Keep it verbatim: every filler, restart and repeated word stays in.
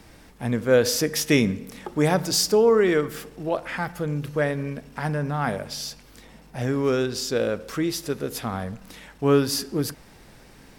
And in verse sixteen, we have the story of what happened when Ananias, who was a priest at the time, was, was